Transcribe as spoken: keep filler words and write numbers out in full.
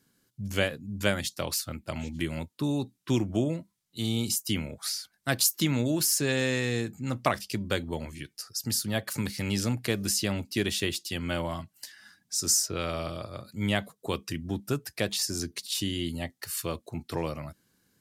две, две неща, освен там мобилното. Turbo и Stimulus. Значи Stimulus е на практика Backbone View. В смисъл някакъв механизъм, където да си анотираш Ейч Ти Ем Ел-а с а, няколко атрибута, така че се закачи някакъв контролер на